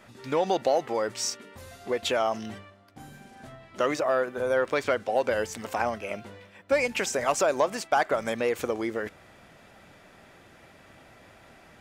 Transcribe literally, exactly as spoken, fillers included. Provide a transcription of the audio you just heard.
normal Bulborbs, which um, those are they're replaced by Ball Bears in the final game. Very interesting. Also, I love this background they made for the Weaver.